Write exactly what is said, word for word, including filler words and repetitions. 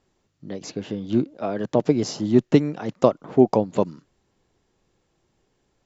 Next question. You uh the topic is you think I thought who confirm.